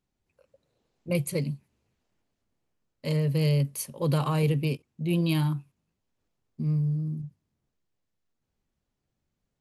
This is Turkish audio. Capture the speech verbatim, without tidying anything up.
Metalin. Evet, o da ayrı bir dünya. Hmm.